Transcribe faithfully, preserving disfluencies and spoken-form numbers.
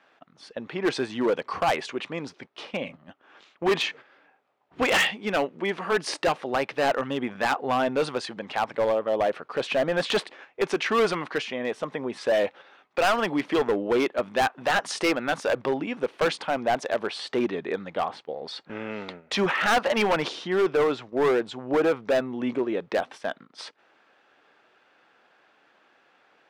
And Peter says, you are the Christ, which means the King, which, we, you know, we've heard stuff like that, or maybe that line. Those of us who've been Catholic all of our life are Christian. I mean, it's just, it's a truism of Christianity. It's something we say, but I don't think we feel the weight of that that statement. That's, I believe, the first time that's ever stated in the Gospels. Mm. To have anyone hear those words would have been legally a death sentence.